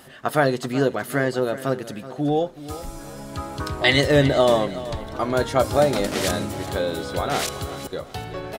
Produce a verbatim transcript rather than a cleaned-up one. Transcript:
I finally get to be like my friends. I finally get to be cool. And, and um, I'm gonna try playing it again because why not? Let's go.